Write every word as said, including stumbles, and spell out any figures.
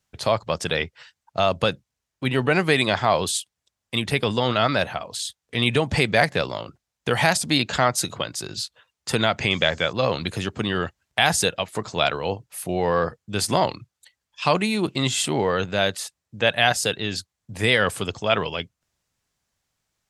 talk about today. Uh, but when you're renovating a house and you take a loan on that house and you don't pay back that loan, there has to be consequences to not paying back that loan because you're putting your asset up for collateral for this loan. How do you ensure that that asset is there for the collateral? Like,